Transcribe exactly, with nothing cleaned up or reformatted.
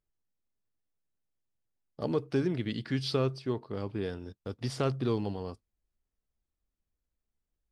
Ama dediğim gibi iki üç saat yok abi yani. Ya bir saat bile olmamalı.